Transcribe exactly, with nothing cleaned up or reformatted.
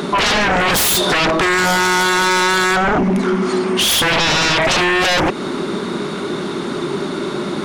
مستقيم صراط